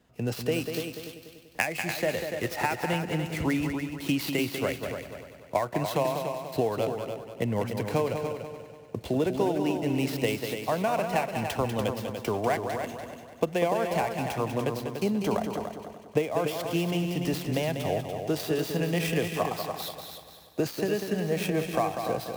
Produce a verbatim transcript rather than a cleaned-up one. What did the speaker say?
in the states. As you said it, it's happening in three key states right now. Arkansas, Florida, and North Dakota. The political elite in these states are not attacking term limits directly, but they are attacking term limits indirectly. They are scheming to dismantle the citizen initiative process. The citizen initiative process